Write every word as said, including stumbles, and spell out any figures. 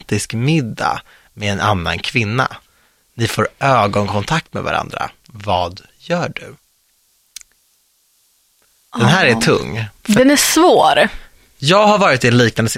romantisk middag med en annan kvinna. Ni får ögonkontakt med varandra. Vad gör du? Den här är tung. Den är svår. Jag har varit i en liknande